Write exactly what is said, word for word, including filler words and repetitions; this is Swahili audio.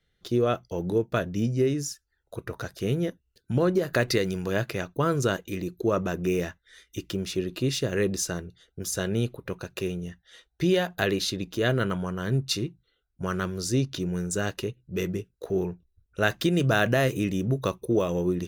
kiwa Ogopa D Js kutoka Kenya. Moja kati ya nyimbo yake ya kwanza ilikuwa Bagea, ikimshirikisha Redsan, msanii kutoka Kenya. Pia alishirikiana na Mwananchi, mwanamuziki mwenzake Bebe Cool. Lakini baadaye iliibuka kuwa wawili